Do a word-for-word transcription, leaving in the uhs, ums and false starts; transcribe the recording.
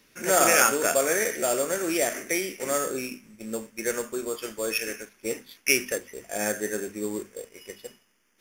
না মানে লালনের ওই একটাই ওনার ওই বিরানব্বই বছর বয়সের একটা স্কেচ স্কেচ আছে যেটা জ্যোতিবাবু এঁকেছেন